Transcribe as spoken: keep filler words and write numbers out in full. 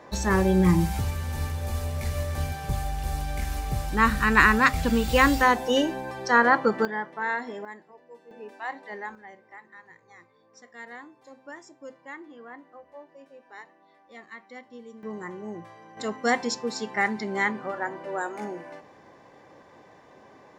persalinan. Nah, anak-anak, demikian tadi cara beberapa hewan ovovivipar dalam melahirkan anaknya. Sekarang coba sebutkan hewan ovovivipar yang ada di lingkunganmu. Coba diskusikan dengan orang tuamu.